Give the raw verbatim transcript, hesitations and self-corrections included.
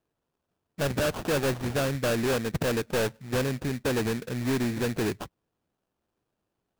Mandraxia was designed by Leonid Poliakov, Gen two Intelligent and Yuri Zenkovich.